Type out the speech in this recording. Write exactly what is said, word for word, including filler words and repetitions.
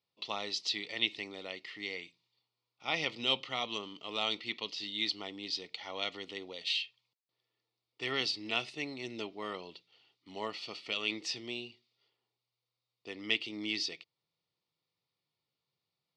applies to anything that I create. I have no problem allowing people to use my music however they wish. There is nothing in the world more fulfilling to me than making music.